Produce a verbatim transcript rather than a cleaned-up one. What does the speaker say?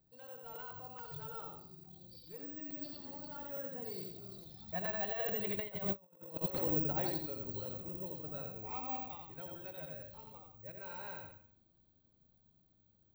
ஏன்னா கல்யாணத்துல கிட்ட ஒண்ணு தாய் வீட்டுல இருக்க கூடாது, புருஷ வீட்டுல தான் இருக்கும். இதான் உள்ள கதை. ஏன்னா